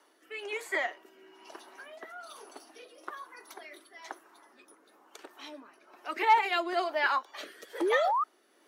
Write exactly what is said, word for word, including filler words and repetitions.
Being you said. I know. Did you tell her Claire said? Oh my God. Okay, I will now.